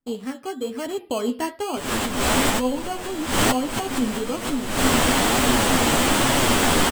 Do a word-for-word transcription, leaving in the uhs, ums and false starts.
ଏହାଙ୍କ ଦେହରେ ପଇତା ତ ଅଛି, ଗୌରକୁ ପଇତା ପିନ୍ଧିବ କି?